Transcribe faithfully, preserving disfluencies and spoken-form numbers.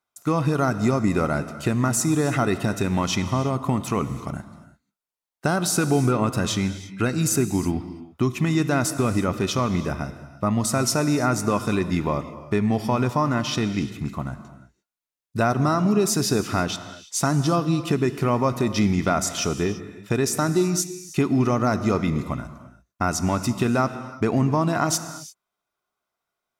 دستگاه ردیابی دارد که مسیر حرکت ماشین‌ها را کنترل می‌کند. در سه بمب آتشین، رئیس گروه دکمه دستگاهی را فشار می‌دهد و مسلسلی از داخل دیوار به مخالفانش شلیک می‌کند. در مأمور سه صفر هشت، سنجاقی که به کراوات جیمی وصل شده، فرستنده است که او را ردیابی می‌کند. از ماتیک لب به عنوان اصل